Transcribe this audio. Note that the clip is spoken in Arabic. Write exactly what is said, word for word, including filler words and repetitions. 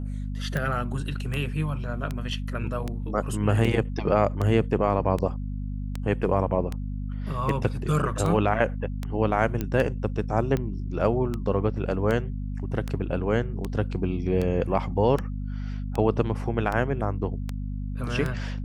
تشتغل على الجزء الكيميائي فيه ولا لا مفيش الكلام ده ما ما هي ورسومات؟ بتبقى ما هي بتبقى على بعضها هي بتبقى على بعضها اه انت بت... بتتدرج هو صح؟ الع... هو العامل ده انت بتتعلم الاول درجات الالوان وتركب الالوان وتركب ال- الاحبار. هو ده مفهوم العامل عندهم. ماشي. تمام.